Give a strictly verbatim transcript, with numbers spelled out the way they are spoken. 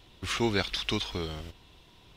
le flow vers tout autre, euh,